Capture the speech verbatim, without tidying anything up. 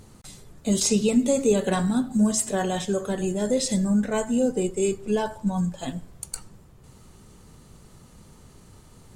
El siguiente diagrama muestra a las localidades en un radio de de Black Mountain.